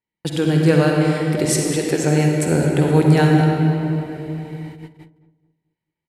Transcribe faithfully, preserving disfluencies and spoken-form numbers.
Až do neděle, kdy si můžete zajet do Vodňan.